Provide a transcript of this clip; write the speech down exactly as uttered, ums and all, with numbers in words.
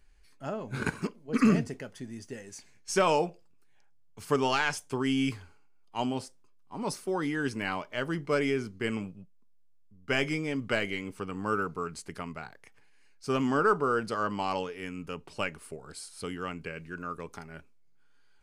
Oh, what's Mantic up to these days? So, for the last three, almost almost four years now, everybody has been begging and begging for the Murder Birds to come back. So the Murder Birds are a model in the Plague Force. So you're undead, you're Nurgle kind of